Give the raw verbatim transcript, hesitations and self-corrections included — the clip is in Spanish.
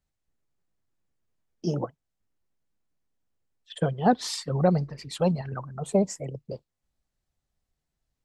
Y bueno, soñar, seguramente si sueñan, lo que no sé es el qué.